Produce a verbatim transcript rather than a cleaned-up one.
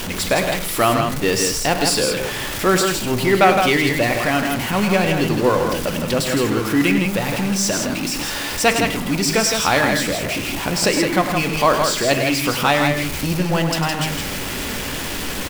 expect from this episode. First, we'll hear about Gary's background and how he got into the world of industrial recruiting back in the seventies. Second, we discuss hiring strategy, how to set your company apart, strategies for hiring even when times are